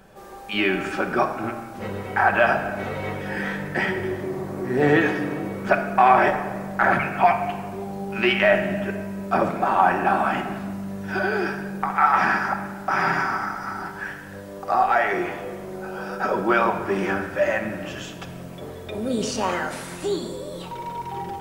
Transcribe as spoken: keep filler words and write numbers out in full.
You've forgotten, Ada, is that I am not the end of my line. I will be avenged. We shall see.